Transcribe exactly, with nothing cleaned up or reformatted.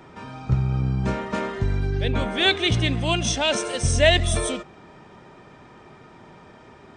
Wenn du wirklich den Wunsch hast, es selbst zu tun,